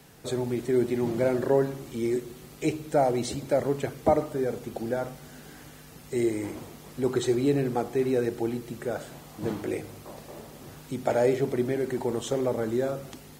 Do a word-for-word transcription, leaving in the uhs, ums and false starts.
Es un ministerio que tiene un gran rol y esta visita a Rocha es parte de articular eh, lo que se viene en materia de políticas de empleo. Y para ello primero hay que conocer la realidad,